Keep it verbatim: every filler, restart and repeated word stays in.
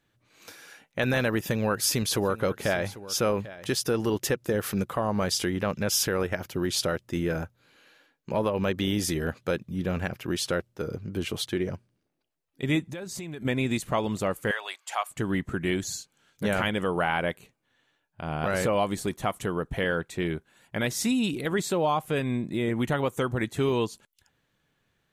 And then everything works seems to work okay. To work so okay. Just a little tip there from the Carlmeister. You don't necessarily have to restart the, uh, although it might be easier, but you don't have to restart the Visual Studio. It, it does seem that many of these problems are fairly tough to reproduce. They're yeah. kind of erratic. Uh, right. So obviously tough to repair too. And I see every so often, you know, we talk about third-party tools.